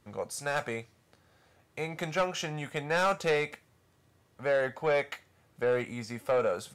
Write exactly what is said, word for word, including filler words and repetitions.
and call it snappy. In conjunction, you can now take very quick, very easy photos.